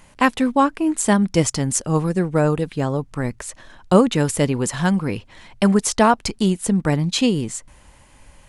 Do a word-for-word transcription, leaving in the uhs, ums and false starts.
After walking some distance over the road of yellow bricks, Ojo said he was hungry and would stop to eat some bread and cheese.